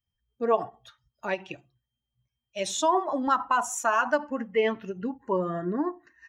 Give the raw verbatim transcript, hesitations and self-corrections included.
Pronto, aqui, ó. É só uma passada por dentro do pano